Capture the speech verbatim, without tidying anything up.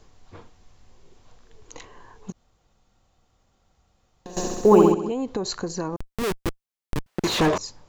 Ой, я не то сказала. Сейчас.